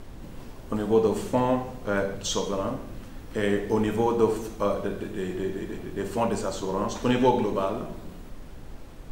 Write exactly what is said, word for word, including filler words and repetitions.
au niveau du fonds euh, souverain et au niveau de, euh, de, de, de, de, de, des fonds des assurances, au niveau global,